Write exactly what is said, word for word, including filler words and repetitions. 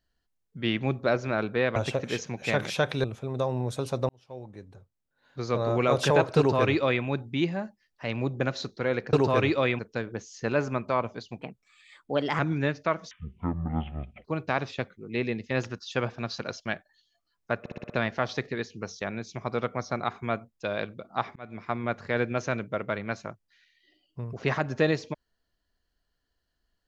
بيموت بأزمة قلبية بعد شك تكتب اسمه شك كامل. شكل الفيلم ده والمسلسل ده مشوق جدا. بالظبط، انا ولو اتشوقت كتبت له كده. طريقة يموت بيها هيموت بنفس الطريقة اللي كتبت له كده. طريقة يموت، بس لازم تعرف اسمه كامل. والأهم من إن أنت تعرف اسمه لازم تكون أنت عارف شكله. ليه؟ لأن في ناس بتتشابه في نفس الأسماء، فأنت ما ينفعش تكتب اسم بس. يعني اسم حضرتك مثلا أحمد آه، الب- أحمد محمد خالد مثلا البربري مثلا، مم. وفي حد تاني اسمه